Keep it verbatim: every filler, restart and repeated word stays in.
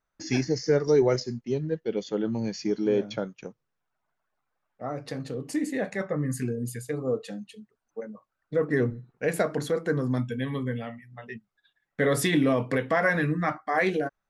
Si dice cerdo igual se entiende, pero solemos decirle Ya. chancho. Ah, chancho. Sí, sí, acá también se le dice cerdo o chancho. Entonces, bueno, creo que esa por suerte nos mantenemos en la misma línea. Pero sí, lo preparan en una paila